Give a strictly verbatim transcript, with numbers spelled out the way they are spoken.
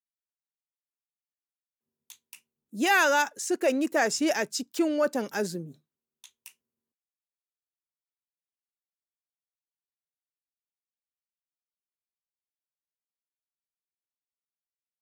Yara sukan yi tashe a cikin watan azumi.